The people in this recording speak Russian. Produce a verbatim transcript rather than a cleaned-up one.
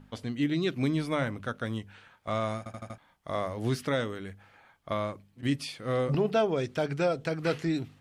или нет, мы не знаем, как они а, а, выстраивали. А, ведь... А... Ну, давай, тогда, тогда ты